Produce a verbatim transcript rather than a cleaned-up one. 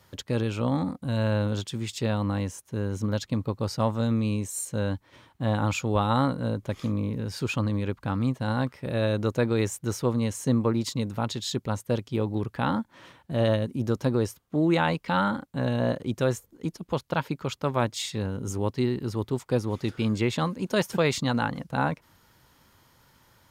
Kaczkę ryżu. Rzeczywiście ona jest z mleczkiem kokosowym i z anchois, takimi suszonymi rybkami, tak. Do tego jest dosłownie symbolicznie dwa czy trzy plasterki ogórka i do tego jest pół jajka i to jest i to potrafi kosztować złoty, złotówkę, złoty pięćdziesiąt i to jest twoje śniadanie, tak.